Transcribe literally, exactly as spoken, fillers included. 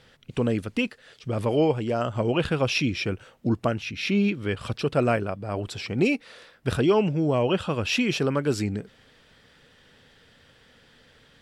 עיתונאי ותיק, שבעברו היה העורך הראשי של אולפן שישי וחדשות הלילה בערוץ השני, וכיום הוא העורך הראשי של המגזין